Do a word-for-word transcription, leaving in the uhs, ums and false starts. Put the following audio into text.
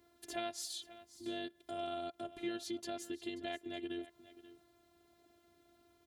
test that uh, a P R C test that came back negative.